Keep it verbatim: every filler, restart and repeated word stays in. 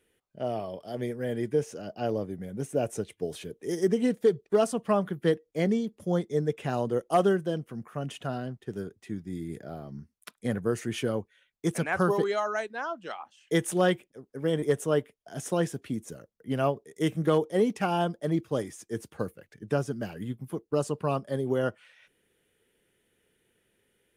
Oh, I mean, Randy, this uh, I love you, man. This that's such bullshit. I, I think it fit Wrestle Prom could fit any point in the calendar other than from crunch time to the to the um, anniversary show. It's and a that's perfect, where we are right now, Josh. It's like Randy. It's like a slice of pizza. You know, it can go anytime, any place. It's perfect. It doesn't matter. You can put Wrestle Prom anywhere.